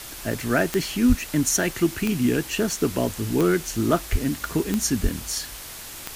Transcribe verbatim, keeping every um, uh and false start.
I'd write a huge encyclopedia just about the words luck and coincidence.